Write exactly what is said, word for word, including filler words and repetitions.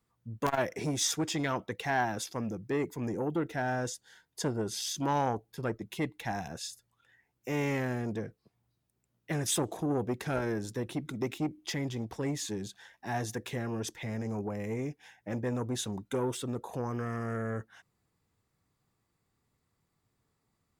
but he's switching out the cast from the big, from the older cast to the small, to like the kid cast. And and it's so cool because they keep they keep changing places as the camera's panning away, and then there'll be some ghosts in the corner.